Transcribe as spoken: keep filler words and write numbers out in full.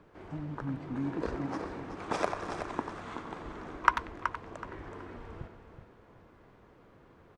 I'm going to leave it now.